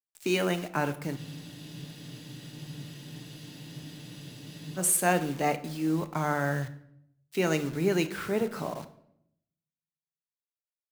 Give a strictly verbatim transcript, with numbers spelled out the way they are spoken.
feeling out of control. All of a sudden that you are feeling really critical